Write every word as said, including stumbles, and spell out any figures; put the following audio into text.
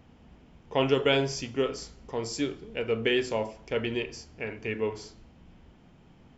contraband cigarettes concealed at the base of cabinets and tables